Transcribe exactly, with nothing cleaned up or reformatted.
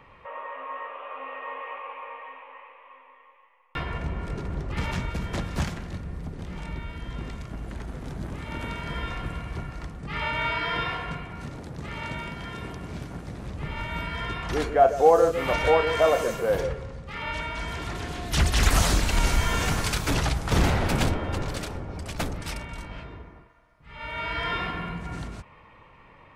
We've got orders from the Fort Pelican Bay.